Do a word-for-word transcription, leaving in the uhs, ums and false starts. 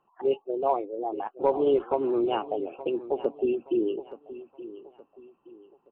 เล็กน้อยๆนั่นแหละบ่มีความยุ่งยากอะไรเป็นปกติที่